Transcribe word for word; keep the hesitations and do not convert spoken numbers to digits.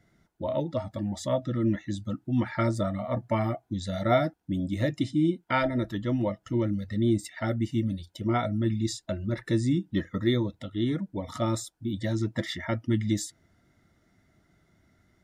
وأوضحت المصادر أن حزب الأمة حاز على أربع وزارات. من جهته أعلن تجمع القوى المدنية انسحابه من اجتماع المجلس المركزي للحرية والتغيير والخاص بإجازة ترشيحات مجلس